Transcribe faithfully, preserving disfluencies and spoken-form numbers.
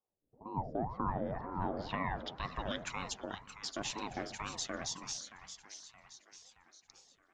Served by public transport, special train services.